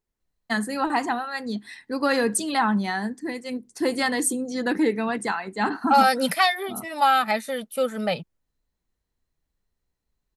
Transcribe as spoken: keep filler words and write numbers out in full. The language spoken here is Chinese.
所以我还想问问你，如果有近两年推荐推荐的新剧，都可以跟我讲一讲。呃，你看日剧吗？还是就是美？